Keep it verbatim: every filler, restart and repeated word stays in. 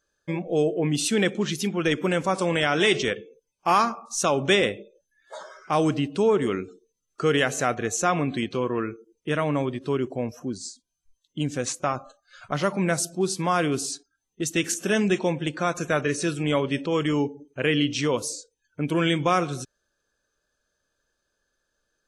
o, o misiune pur și simplu de a-i pune în fața unei alegeri, A sau B. Auditoriul căruia se adresa Mântuitorul era un auditoriu confuz, infestat. Așa cum ne-a spus Marius, este extrem de complicat să te adresezi unui auditoriu religios, într-un limbaj